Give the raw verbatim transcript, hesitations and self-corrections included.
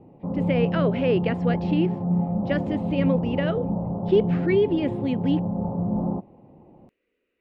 to say, oh, hey, guess what, Chief? Justice Sam Alito, he previously leaked